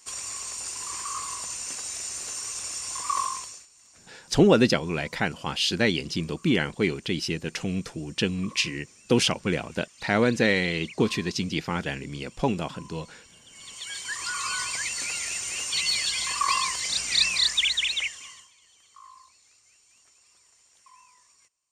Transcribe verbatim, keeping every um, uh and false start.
从我的角度来看的话，时代演进都必然会有这些的冲突争执，都少不了的。台湾在过去的经济发展里面也碰到很多。